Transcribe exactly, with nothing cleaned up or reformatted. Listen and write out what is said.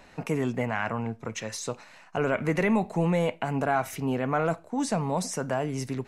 anche del denaro nel processo. Allora, vedremo come andrà a finire, ma l'accusa mossa dagli sviluppatori